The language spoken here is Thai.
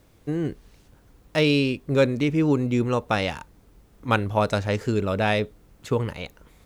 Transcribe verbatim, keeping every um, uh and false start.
อืมไอเงินที่พี่วุ้นยืมเราไปอ่ะมันพอจะใช้คืนเราได้ช่วงไหนอ่ะ